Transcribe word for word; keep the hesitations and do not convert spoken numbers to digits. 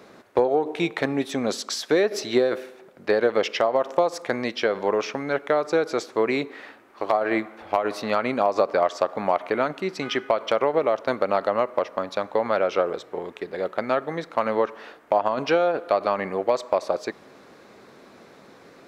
Բողոքի քննությունը սկսվեց եւ դերևս չավարտված քննիչը որոշումներ կայացրեց, ըստ որի Ղարիբ Հարությունյանին ազատ է արձակում արգելանքից, ինչի պատճառով էլ արդեն բնականաբար Պաշտպանության կողմը հրաժարվեց բողոքի հետագա քննարկումից, քանի որ պահանջը Տադանին ուղղված փաստացի